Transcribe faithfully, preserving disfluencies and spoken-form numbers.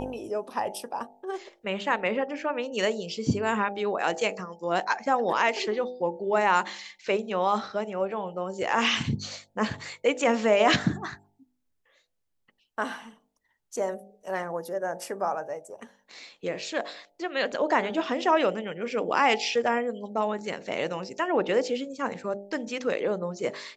心里就排斥吧。没事没事，这说明你的饮食习惯还是比我要健康多了。像我爱吃就火锅呀、肥牛啊、和牛这种东西，哎，那得减肥呀。哎，减，哎，我觉得吃饱了再减。也是，就没有，我感觉就很少有那种就是我爱吃，但是就能帮我减肥的东西。但是我觉得其实你像你说炖鸡腿这种东西，